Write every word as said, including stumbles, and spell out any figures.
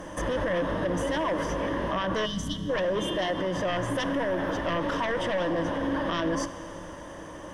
Speakers themselves, uh, there are some ways that there's a subtle uh, cultural and uh,